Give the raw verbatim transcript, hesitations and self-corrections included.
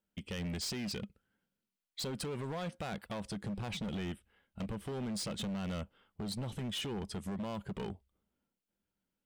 game this season. So to have arrived back after compassionate leave and perform in such a manner was nothing short of remarkable.